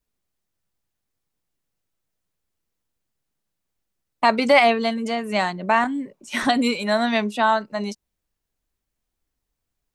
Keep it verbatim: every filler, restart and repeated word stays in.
Ya bir de evleneceğiz yani. Ben yani inanamıyorum şu an hani